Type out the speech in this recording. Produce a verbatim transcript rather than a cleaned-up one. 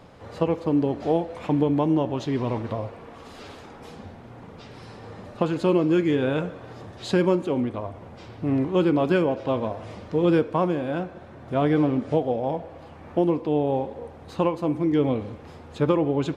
설악산도 꼭 한번 만나보시기 바랍니다. 사실 저는 여기에 세 번째 옵니다. 음, 어제 낮에 왔다가 또 어제 밤에 야경을 보고 오늘 또 설악산 풍경을 제대로 보고 싶어요.